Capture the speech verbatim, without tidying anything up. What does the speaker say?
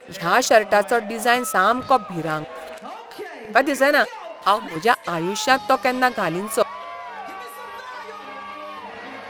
ह्या शर्टाचो डिजायन सामको भिरांकूळ. म्हाका दिसना हांव म्हज्या आयुश्यांत तो केन्ना घालीनसो.